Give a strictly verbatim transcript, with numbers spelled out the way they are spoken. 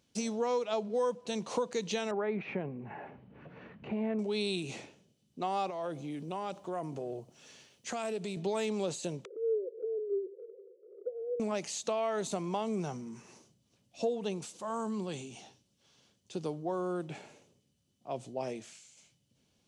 He wrote, a warped and crooked generation. Can we not argue, not grumble, try to be blameless and like stars among them, holding firmly to the word of life?